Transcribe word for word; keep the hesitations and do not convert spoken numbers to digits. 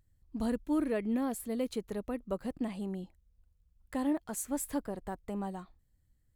भरपूर रडणं असलेले चित्रपट बघत नाही मी, कारण अस्वस्थ करतात ते मला.